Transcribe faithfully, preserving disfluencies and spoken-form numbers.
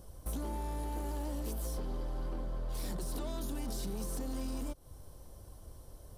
The storms we chase are leading